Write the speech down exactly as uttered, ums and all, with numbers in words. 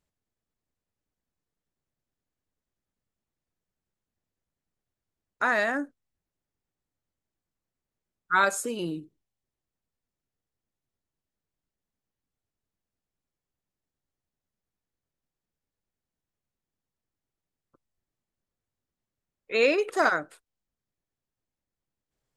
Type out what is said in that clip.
Ah, é? Ah, sim. Eita!